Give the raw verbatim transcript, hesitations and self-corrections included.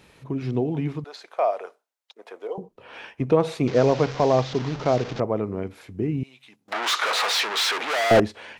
continuou o livro desse cara, entendeu? Então, assim, ela vai falar sobre um cara que trabalha no F B I, que busca assassinos seriais,